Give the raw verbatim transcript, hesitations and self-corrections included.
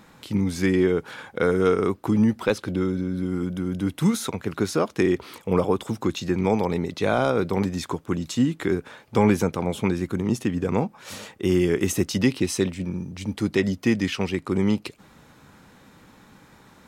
qui nous est euh, euh, connu presque de, de, de, de tous, en quelque sorte, et on la retrouve quotidiennement dans les médias, dans les discours politiques, dans les interventions des économistes, évidemment. Et, et cette idée qui est celle d'une, d'une totalité d'échanges économiques